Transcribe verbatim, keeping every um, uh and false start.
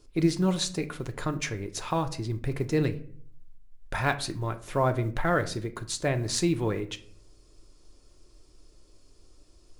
It is not a stick for the country, its heart is in Piccadilly. Perhaps it might thrive in Paris if it could stand the sea voyage.